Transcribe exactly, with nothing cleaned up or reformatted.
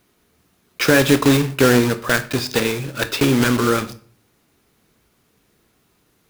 Tragically, during a practice day, a team member of